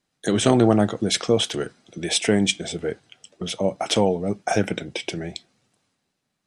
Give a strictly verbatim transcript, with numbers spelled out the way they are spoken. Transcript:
It was only when I got this close to it that the strangeness of it was at all evident to me.